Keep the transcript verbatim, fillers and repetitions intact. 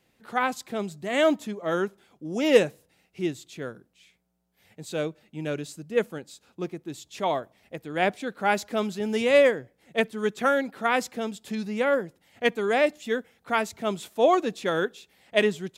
Christ comes down to earth with His church. And so you notice the difference. Look at this chart. At the rapture, Christ comes in the air. At the return, Christ comes to the earth. At the rapture, Christ comes for the church. At His return,